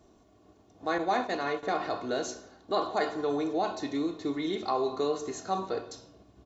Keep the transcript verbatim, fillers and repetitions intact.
My wife and I felt helpless, not quite knowing what to do to relieve our girl's discomfort.